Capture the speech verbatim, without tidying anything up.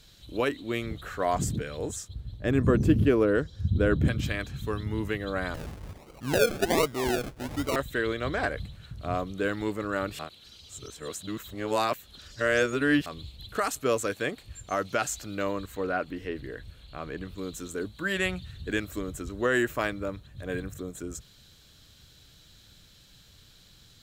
white-winged crossbills, and in particular, their penchant for moving around. Most of our birds are fairly nomadic. Um, they're moving around. Um, crossbills, I think, are best known for that behavior. Um, it influences their breeding, it influences where you find them, and it influences